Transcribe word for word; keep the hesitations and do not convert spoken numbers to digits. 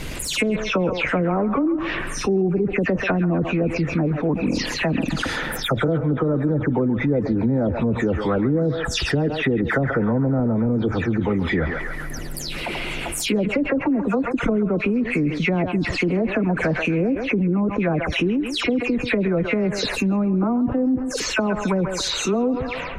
στο Φαλάγκον που βρίσκεται στα νότια της Μελβούρνης. Θα περάσουμε τώρα πίσω στην πολιτεία της Νέας Νότιας Ουαλίας. Ποια καιρικά φαινόμενα αναμένονται σε αυτή την πολιτεία? Οι αρχές έχουν εκδώσει προειδοποιήσεις για υψηλές θερμοκρασίες στην νότια ακτή και τις περιοχές Snowy Mountain, Southwest Slope